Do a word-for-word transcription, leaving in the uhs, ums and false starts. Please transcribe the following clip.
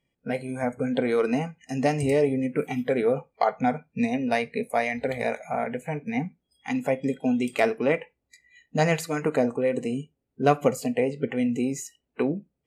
like you have to enter your name, and then here you need to enter your partner name. Like if I enter here a different name, and if I click on the calculate, then it's going to calculate the love percentage between these two.